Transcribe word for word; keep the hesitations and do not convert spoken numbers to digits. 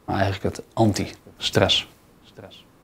Maar eigenlijk het anti-stress. Stress.